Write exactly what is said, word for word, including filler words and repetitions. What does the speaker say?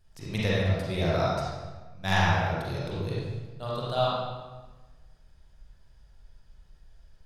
Miten ne vieraat määräytyi ja tuli? No tota...